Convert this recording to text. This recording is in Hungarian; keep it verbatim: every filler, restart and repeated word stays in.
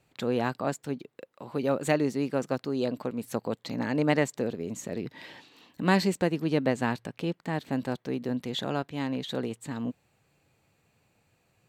csolják azt, hogy, hogy az előző igazgató ilyenkor mit szokott csinálni, mert ez törvényszerű. Másrészt pedig ugye bezárt a képtár fenntartói döntés alapján, és a létszámú